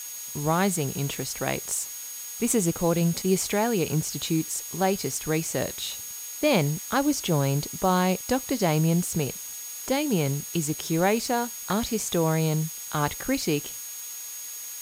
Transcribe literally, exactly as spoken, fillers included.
rising interest rates. This is according to the Australia Institute's latest research. Then I was joined by Doctor Damien Smith. Damien is a curator, art historian, art critic,